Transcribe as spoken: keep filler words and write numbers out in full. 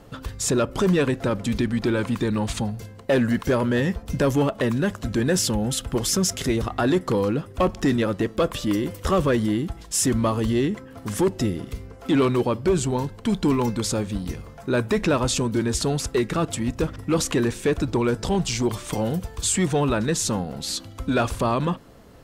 C'est la première étape du début de la vie d'un enfant. Elle lui permet d'avoir un acte de naissance pour s'inscrire à l'école, obtenir des papiers, travailler, se marier, voter. Il en aura besoin tout au long de sa vie. La déclaration de naissance est gratuite lorsqu'elle est faite dans les trente jours francs suivant la naissance. La femme